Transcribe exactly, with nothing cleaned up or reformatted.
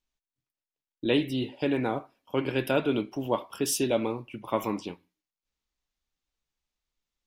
Lady Helena regretta de ne pouvoir presser la main du brave Indien.